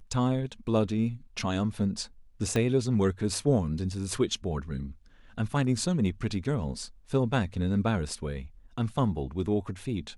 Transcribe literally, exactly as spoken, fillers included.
Tired, bloody, triumphant, the sailors and workers swarmed into the switchboard room, and finding so many pretty girls, fell back in an embarrassed way and fumbled with awkward feet.